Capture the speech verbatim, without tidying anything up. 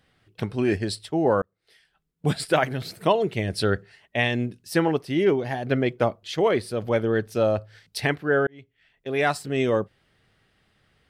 completed his tour, was diagnosed with colon cancer, and similar to you, had to make the choice of whether it's a temporary ileostomy or